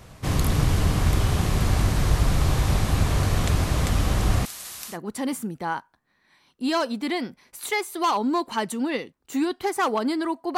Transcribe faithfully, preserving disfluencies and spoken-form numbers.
라고 전했습니다. 이어 이들은 스트레스와 업무 과중을 주요 퇴사 원인으로 꼽아